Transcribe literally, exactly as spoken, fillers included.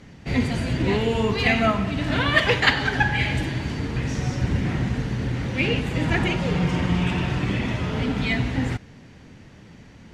Oh, camera. Wait, it's not taking. Thank you.